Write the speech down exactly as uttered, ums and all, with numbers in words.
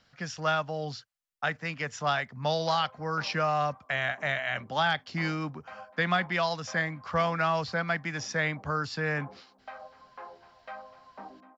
levels. I think it's like Moloch worship and, and Black Cube. They might be all the same. Kronos, that might be the same person.